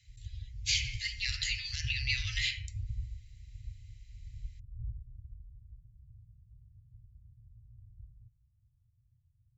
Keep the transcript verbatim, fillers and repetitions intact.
impegnato in una riunione.